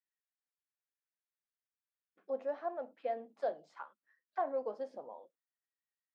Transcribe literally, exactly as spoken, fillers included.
我觉得他们偏正常，但如果是什么